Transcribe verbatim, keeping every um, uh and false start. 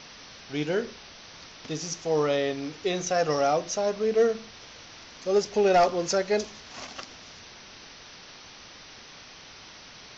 reader. This is for an inside or outside reader. So let's pull it out one second.